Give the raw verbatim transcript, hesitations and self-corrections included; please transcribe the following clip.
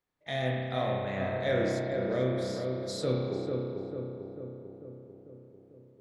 And oh man, it was gross. So cool.